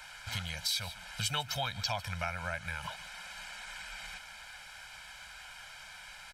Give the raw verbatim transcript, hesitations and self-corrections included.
yet, so there's no point in talking about it right now.